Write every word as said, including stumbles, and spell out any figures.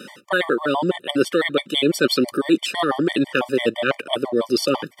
Tiger Realm and the Storybook games have some great charm in how they adapt Otherworld aside.